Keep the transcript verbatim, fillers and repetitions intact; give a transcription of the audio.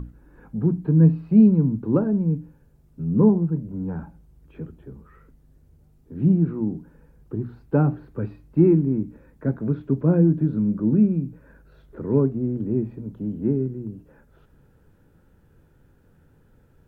будто на синем плане нового дня чертеж. Вижу, привстав с постели, как выступают из мглы строгие лесенки елей,